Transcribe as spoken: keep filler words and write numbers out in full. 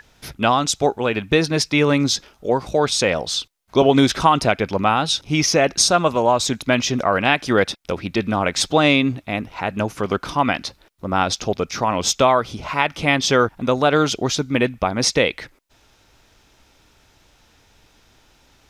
non-sport related business dealings, or horse sales. Global News contacted Lamaze. He said some of the lawsuits mentioned are inaccurate, though he did not explain and had no further comment. Lamaze told the Toronto Star he had cancer and the letters were submitted by mistake.